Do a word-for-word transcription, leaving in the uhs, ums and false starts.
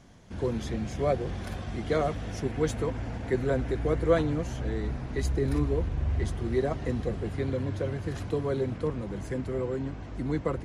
consensuado y que ha supuesto que durante cuatro años eh, este nudo estuviera entorpeciendo muchas veces todo el entorno del centro de Logroño y muy particularmente